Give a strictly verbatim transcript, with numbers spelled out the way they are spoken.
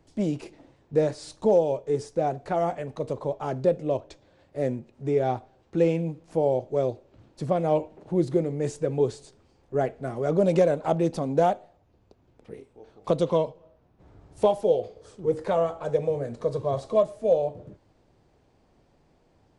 peak, the score is that Kara and Kotoko are deadlocked, and they are playing for, well, to find out who's going to miss the most right now. We are going to get an update on that. Kotoko four four with Kara at the moment. Kotoko have scored four.